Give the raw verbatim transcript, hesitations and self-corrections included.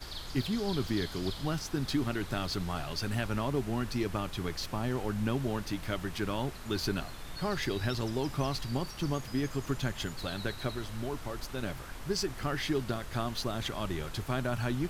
If you own a vehicle with less than two hundred thousand miles and have an auto warranty about to expire or no warranty coverage at all, listen up. CarShield has a low-cost month-to-month vehicle protection plan that covers more parts than ever. Visit carshield dot com slash audio to find out how you